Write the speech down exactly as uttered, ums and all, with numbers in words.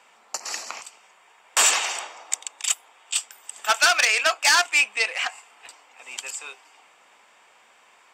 खत्म रे, ये लोग क्या पीक दे रहे। अरे इधर से